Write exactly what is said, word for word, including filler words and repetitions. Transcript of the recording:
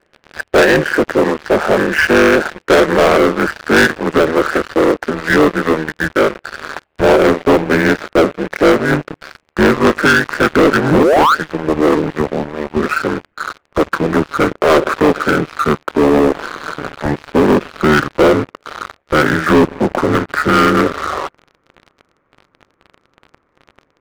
این ستاره همیشه در معرض فکر بودن و خسارات زیادی رو میدیدن. ما اقدام به یک قدر میکردیم به اضافه یک که داریم مفاقیدون رو در اونجا قانون باشیم و تونستیم اطراف این ستاره همسار سیلبند ایجاد بکنیم که